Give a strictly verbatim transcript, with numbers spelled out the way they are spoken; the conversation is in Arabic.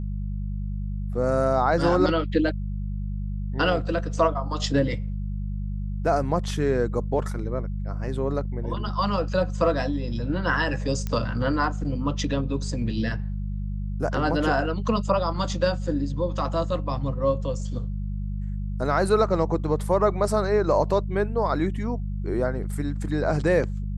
فعايز ما اقول ما لك. انا قلت لك انا مم. قلت لك اتفرج على الماتش ده ليه؟ لا الماتش جبار، خلي بالك، يعني عايز اقول لك من هو ال... انا انا قلت لك اتفرج عليه ليه؟ لان انا عارف يا اسطى، يعني انا عارف ان الماتش جامد اقسم بالله. لا انا ده الماتش، انا انا ممكن اتفرج على الماتش ده في الاسبوع بتاع ثلاث اربع مرات اصلا. انا عايز اقول لك انا كنت بتفرج مثلا ايه لقطات منه على اليوتيوب، يعني في ال... في الاهداف.